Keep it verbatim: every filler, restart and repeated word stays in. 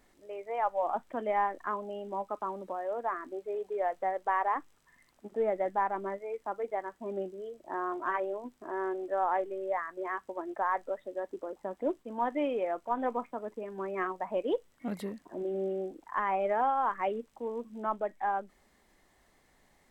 ले चाहिँ अब अस्ट्रेलिया आउने मौका पाउनु भयो र हामी चाहिँ दुई हजार बाह्र दुई हजार बाह्रमा चाहिँ सबैजना फ्यामिली आयौँ र अहिले हामी आएको भनेको आठ वर्ष जति भइसक्यो। म चाहिँ पन्ध्र वर्षको थिएँ म यहाँ आउँदाखेरि। अनि आएर हाई स्कुल नब